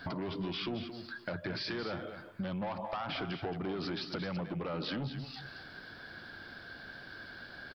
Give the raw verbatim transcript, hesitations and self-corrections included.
Mato Grosso do Sul é a terceira menor taxa de pobreza extrema do Brasil.